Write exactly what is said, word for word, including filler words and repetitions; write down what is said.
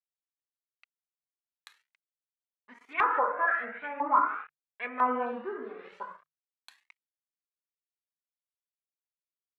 Asia kɔka nhwɛn ho a ɛma wɔn du mmiɛnsa.